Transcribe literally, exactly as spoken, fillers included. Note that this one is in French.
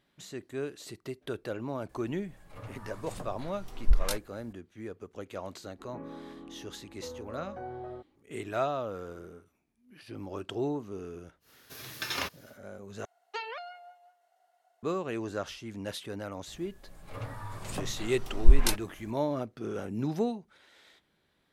C'est que c'était totalement inconnu, et d'abord par moi, qui travaille quand même depuis à peu près quarante-cinq ans sur ces questions-là. Et là, euh, je me retrouve euh, euh, aux archives d'abord et aux archives nationales ensuite. J'essayais de trouver des documents un peu euh, nouveaux.